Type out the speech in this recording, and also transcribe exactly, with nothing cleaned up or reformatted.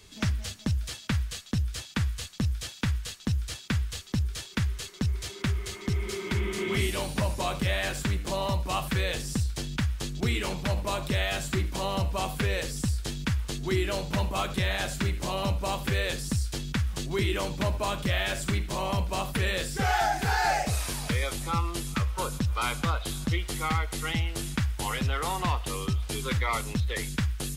We don't pump our gas, we pump our fists. We don't pump our gas, we pump our fists. We don't pump our gas, we pump our fists. We don't pump our gas, we pump our fists. They have come afoot, by bus, streetcar, train, or in their own autos to the Garden State.